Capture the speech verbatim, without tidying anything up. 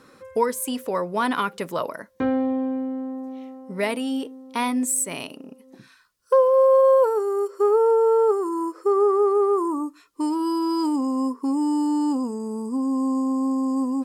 or C four one octave lower. Ready and sing. Ooh, ooh, ooh, ooh, ooh.